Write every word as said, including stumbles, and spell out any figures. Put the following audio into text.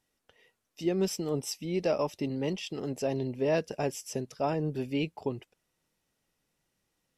Wir müssen uns wieder auf den Menschen und seinen Wert als zentralen Beweggrund